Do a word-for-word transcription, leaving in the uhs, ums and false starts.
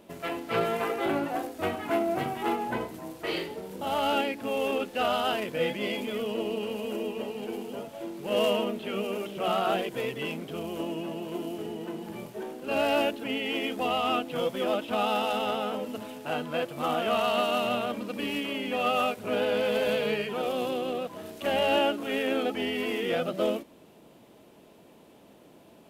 I could die babying you. Won't you try babying too? Let me watch over your charms, and let my arms be your cradle. Care will be ever so